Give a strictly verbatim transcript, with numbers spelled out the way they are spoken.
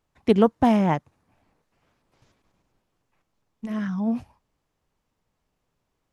ติดลบแปดหนาว